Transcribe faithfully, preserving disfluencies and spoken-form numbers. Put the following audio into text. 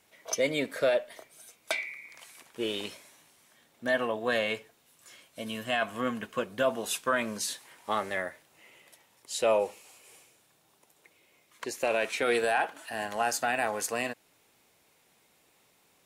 Then you cut the metal away, and you have room to put double springs on there. So just thought I'd show you that. And last night I was laying